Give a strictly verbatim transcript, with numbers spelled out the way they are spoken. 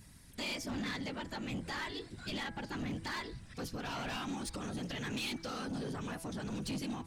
De zona departamental y la departamental, pues por ahora vamos con los entrenamientos, nos estamos esforzando muchísimo